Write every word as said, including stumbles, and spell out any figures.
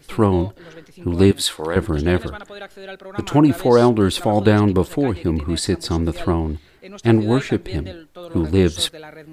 throne, who lives forever and ever. The twenty-four elders fall down before him who sits on the throne and worship him who lives